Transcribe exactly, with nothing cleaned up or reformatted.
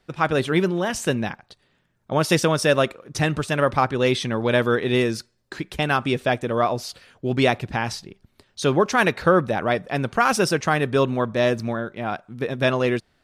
the population, or even less than that. I want to say someone said like ten percent of our population or whatever it is cannot be affected, or else we'll be at capacity. So we're trying to curb that, right? And the process of trying to build more beds, more uh, ventilators,